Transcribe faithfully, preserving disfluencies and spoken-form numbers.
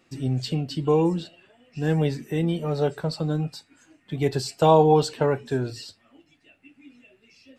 in Tim Tebow's name with any other consonant to get a Star Wars characters.